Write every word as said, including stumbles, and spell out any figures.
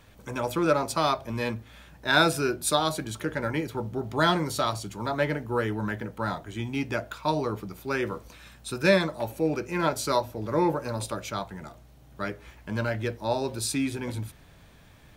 And then I'll throw that on top, and then as the sausage is cooking underneath, we're, we're browning the sausage. We're not making it gray, we're making it brown, because you need that color for the flavor. So then I'll fold it in on itself, fold it over, and I'll start chopping it up, right? And then I get all of the seasonings and